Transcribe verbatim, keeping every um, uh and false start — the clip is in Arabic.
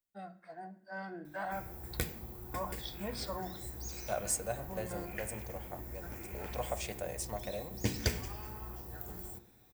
الكلام ده الدهب ما رحتش، نفسي اروح. لا بس دهب لازم لازم تروحها بجد، وتروحها في شتاء، اسمع كلامي.